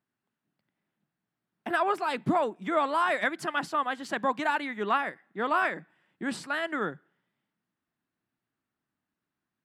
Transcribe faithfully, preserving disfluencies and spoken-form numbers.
And I was like, bro, you're a liar. Every time I saw him, I just said, bro, get out of here. You're a liar. You're a liar. You're a slanderer.